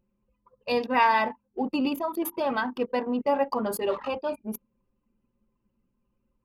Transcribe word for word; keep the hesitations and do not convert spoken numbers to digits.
El radar utiliza un sistema que permite reconocer objetos distintos.